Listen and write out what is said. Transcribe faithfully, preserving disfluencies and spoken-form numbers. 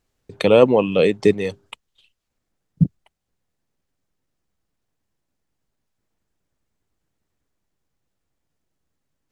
الكلام ولا ايه الدنيا؟